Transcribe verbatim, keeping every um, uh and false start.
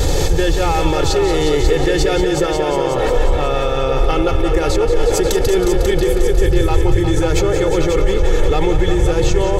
déjà marché est déjà mise en, en application. Ce qui était le plus difficile, c'était la mobilisation. Et aujourd'hui, la mobilisation